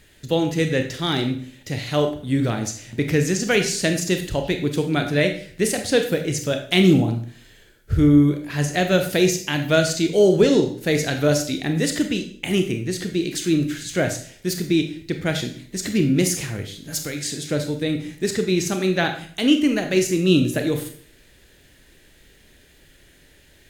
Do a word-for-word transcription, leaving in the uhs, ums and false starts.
volunteered their time to help you guys, because this is a very sensitive topic we're talking about today. This episode for, is for anyone who has ever faced adversity or will face adversity. And this could be anything. This could be extreme stress. This could be depression. This could be miscarriage. That's a very stressful thing. This could be something that, anything that basically means that you're